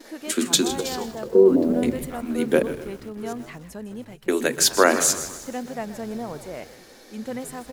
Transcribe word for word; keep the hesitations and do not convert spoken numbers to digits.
truth to the Field Express. 트럼프 당선인은 어제 인터넷 사고